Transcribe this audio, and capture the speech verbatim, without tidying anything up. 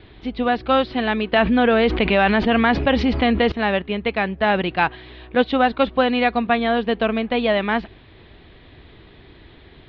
y chubascos en la mitad noroeste que van a ser más persistentes en la vertiente cantábrica. Los chubascos pueden ir acompañados de tormenta y además